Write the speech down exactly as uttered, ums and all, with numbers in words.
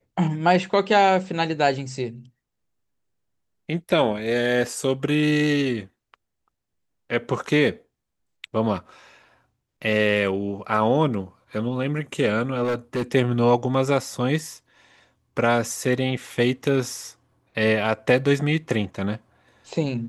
Mas qual que é a finalidade em si? Então, é sobre. É porque, vamos lá, é o, a ONU, eu não lembro em que ano, ela determinou algumas ações para serem feitas é, até dois mil e trinta, né? Sim.